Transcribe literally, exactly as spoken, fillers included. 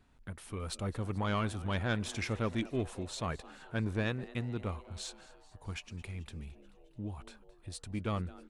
At first I covered my eyes with my hands to shut out the awful sight, and then, in the darkness, the question came to me, what is to be done?